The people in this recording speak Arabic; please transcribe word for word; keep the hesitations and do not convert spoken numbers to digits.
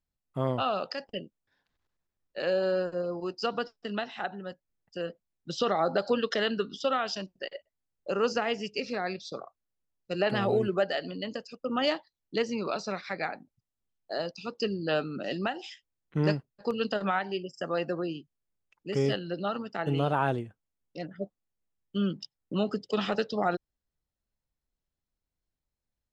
اه. اه كتل. آه وتظبط الملح قبل ما ت... بسرعه، ده كله كلام ده بسرعه عشان ت... الرز عايز يتقفل عليه بسرعه. فاللي انا تمام. هقوله بدءا من ان انت تحط الميه لازم يبقى اسرع حاجه عندك. آه تحط ال- الملح. امم. ده كله انت معلي لسه باي ذا واي، لسه اوكي. النار النار متعليه. عالية. يعني حط. امم وممكن تكون حاططهم على